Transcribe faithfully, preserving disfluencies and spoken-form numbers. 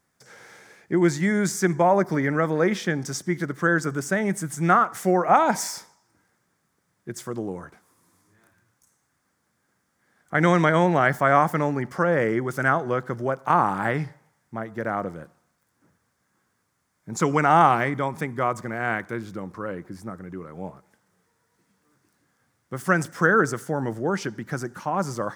It was used symbolically in Revelation to speak to the prayers of the saints. It's not for us. It's for the Lord. I know in my own life, I often only pray with an outlook of what I might get out of it. And so when I don't think God's going to act, I just don't pray because he's not going to do what I want. But friends, prayer is a form of worship because it causes our